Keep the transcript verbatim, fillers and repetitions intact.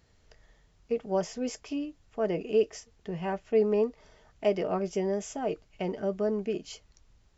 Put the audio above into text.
it was risky for the eggs to have remained at the original site an urban beach